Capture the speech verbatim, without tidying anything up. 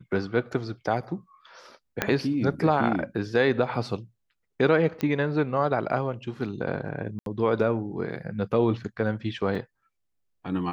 البرسبكتيفز بتاعته، بحيث اكيد نطلع اكيد. ازاي ده حصل. ايه رأيك تيجي ننزل نقعد على القهوة نشوف ال- الموضوع ده ونطول في الكلام فيه شوية؟ انا